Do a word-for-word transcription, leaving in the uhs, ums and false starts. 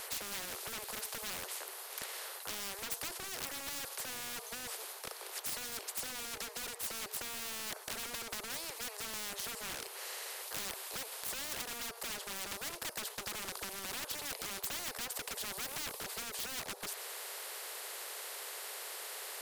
ним користувалися. Наступний аромат був в цій, в цій добірці, це Remember Me від Живой. І цей аромат теж була новинка, теж подарунок на день народження, і оце якраз таки вже видно, він вже